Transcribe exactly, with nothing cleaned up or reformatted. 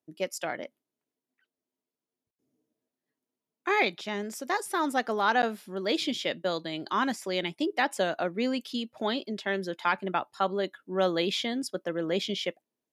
get started. All right, Jen. So that sounds like a lot of relationship building, honestly. And I think that's a, a really key point in terms of talking about public relations with the relationship